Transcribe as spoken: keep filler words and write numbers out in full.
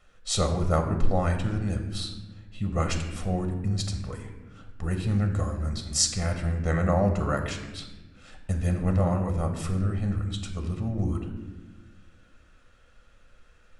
So, without reply to the nymphs, he rushed forward instantly, breaking their garments and scattering them in all directions, and then went on without further hindrance to the little wood